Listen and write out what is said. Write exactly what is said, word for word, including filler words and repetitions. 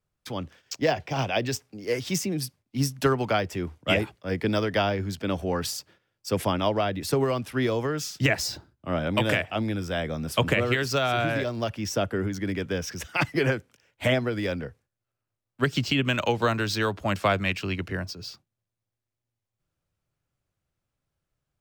one. Yeah, God, I just, yeah, he seems, he's a durable guy too, right? Yeah. Like another guy who's been a horse. So fine, I'll ride you. So we're on three overs? Yes. All right, I'm gonna okay. I'm gonna zag on this one. Okay, Whoever, here's uh, so who's the unlucky sucker who's gonna get this because I'm gonna hammer the under. Ricky Tiedemann over under zero point five major league appearances.